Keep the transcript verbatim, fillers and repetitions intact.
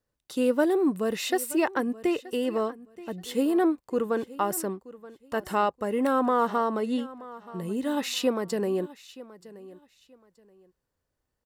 केवलं वर्षस्य अन्ते एव अध्ययनं कुर्वन् आसम्, तथा परिणामाः मयि नैराश्यम् अजनयन्।